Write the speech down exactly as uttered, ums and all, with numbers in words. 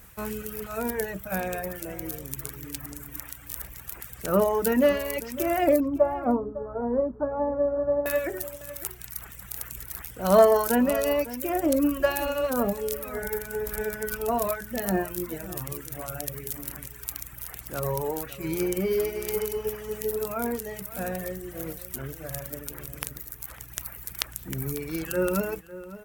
So the next came down my fire. So the next came down, Lord Daniel's wife. So she was the first to die. She looked